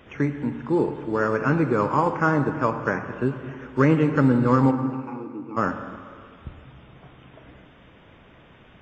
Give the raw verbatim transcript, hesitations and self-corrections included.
treats in schools, where I would undergo all kinds of health practices, ranging from the normal to how bizarre.